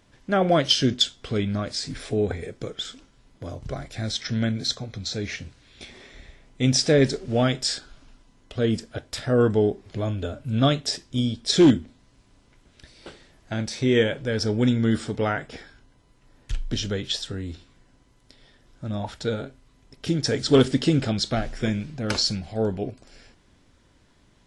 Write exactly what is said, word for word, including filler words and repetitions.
Now white should play knight c four here, but, well, black has tremendous compensation. Instead, white played a terrible blunder, knight e two. And here there's a winning move for black, bishop h three. And after the king takes, well, if the king comes back, then there are some horrible